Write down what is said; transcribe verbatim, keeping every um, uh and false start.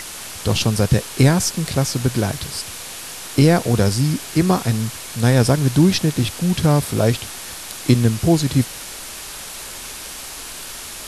doch schon seit der ersten Klasse begleitest. Er oder sie immer ein, naja, sagen wir durchschnittlich guter, vielleicht in einem positiv